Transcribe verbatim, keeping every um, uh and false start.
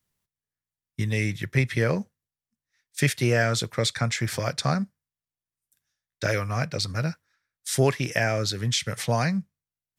You need your P P L, fifty hours of cross-country flight time, day or night, doesn't matter, forty hours of instrument flying,